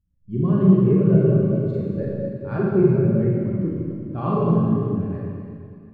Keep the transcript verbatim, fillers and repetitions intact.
இமாலய தேவதாரு வகையைச் சேர்ந்த ஆல்பைன் மரங்கள் மற்றும் தாரு மரங்கள் உள்ளன.